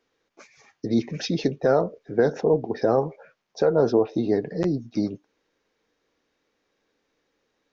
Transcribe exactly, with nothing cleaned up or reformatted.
Di temsik-nteɣ, tban tṛubut-a d tanaẓurt igan ayendin.